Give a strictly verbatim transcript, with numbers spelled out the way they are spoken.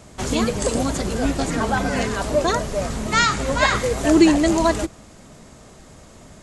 야? 이모가 이모가 잡아볼까? 우리 있는 거 같은.